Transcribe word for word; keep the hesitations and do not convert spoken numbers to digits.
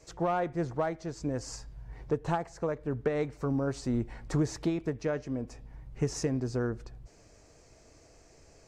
ascribed his righteousness, the tax collector begged for mercy to escape the judgment his sin deserved.